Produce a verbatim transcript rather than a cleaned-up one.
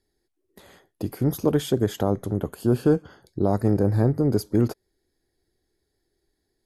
Die künstlerische Gestaltung der Kirche lag in den Händen des Bildhauers